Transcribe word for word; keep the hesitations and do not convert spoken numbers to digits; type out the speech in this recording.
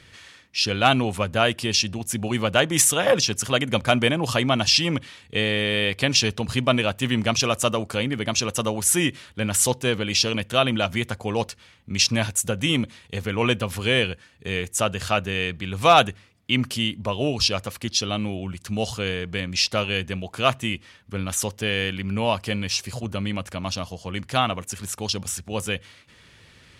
שלנו, ודאי כשידור ציבורי, ודאי בישראל, שצריך להגיד, גם כאן בינינו חיים אנשים, אה, כן, שתומכים בנרטיבים גם של הצד האוקראיני וגם של הצד הרוסי, לנסות אה, ולהישאר ניטרלים, להביא את הקולות משני הצדדים, אה, ולא לדברר אה, צד אחד אה, בלבד, אם כי ברור שהתפקיד שלנו הוא לתמוך אה, במשטר אה, דמוקרטי, ולנסות אה, למנוע, כן, שפיכות דמים עד כמה שאנחנו יכולים כאן, אבל צריך לזכור שבסיפור הזה,